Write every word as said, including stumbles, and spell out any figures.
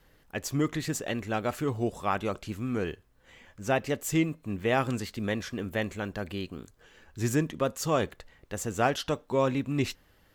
als mögliches Endlager für hochradioaktiven Müll. Seit Jahrzehnten wehren sich die Menschen im Wendland dagegen. Sie sind überzeugt, dass der Salzstock Gorleben nicht